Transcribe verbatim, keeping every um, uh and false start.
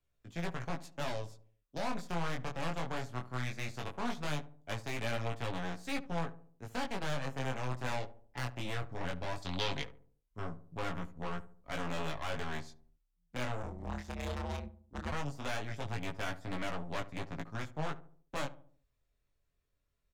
to two different hotels. Long story, but the hotel prices were crazy. So the first night, I stayed at a hotel in the seaport. The second night, I stayed at a hotel at the airport at Boston Logan. For whatever it's worth, I don't know that either is better or worse than the other one. Regardless of that, you're still taking a taxi no matter what to get to the cruise port. But